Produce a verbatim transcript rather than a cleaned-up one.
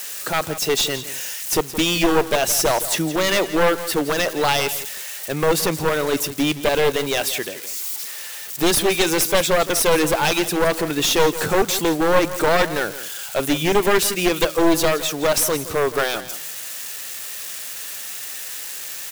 competition to be your best self, to win at work, to win at life, and most importantly, to be better than yesterday. This week is a special episode as I get to welcome to the show Coach Leroy Gardner of the University of the Ozarks Wrestling Program.